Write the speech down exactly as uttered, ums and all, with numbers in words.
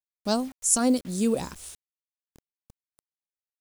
Well, sign it U F.